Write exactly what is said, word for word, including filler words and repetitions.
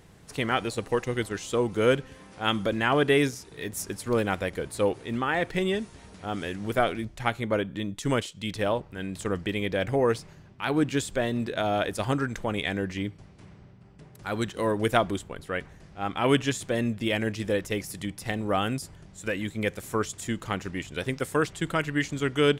came out, the support tokens were so good, um, but nowadays it's it's really not that good. So in my opinion, um, and without talking about it in too much detail and sort of beating a dead horse, I would just spend uh, it's one hundred twenty energy. I would, or without boost points, right? Um, I would just spend the energy that it takes to do ten runs so that you can get the first two contributions. I think the first two contributions are good.